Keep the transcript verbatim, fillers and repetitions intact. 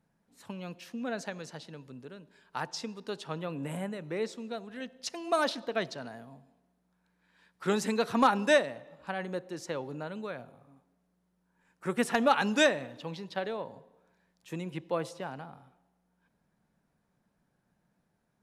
성령 충만한 삶을 사시는 분들은 아침부터 저녁 내내 매 순간 우리를 책망하실 때가 있잖아요. 그런 생각하면 안 돼. 하나님의 뜻에 어긋나는 거야. 그렇게 살면 안 돼. 정신 차려. 주님 기뻐하시지 않아.